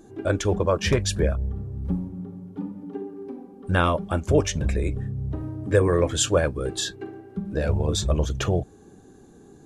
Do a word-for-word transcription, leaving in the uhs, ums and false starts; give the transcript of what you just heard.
and talk about Shakespeare. Now, unfortunately, there were a lot of swear words. There was a lot of talk.